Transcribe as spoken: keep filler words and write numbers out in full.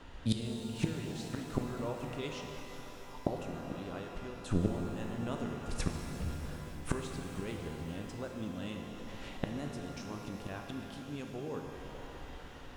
Yea, curious three-cornered altercation. Alternately, I appealed to one and another of the three. First to the gray-haired man to let me land, and then to the drunken captain to keep me aboard.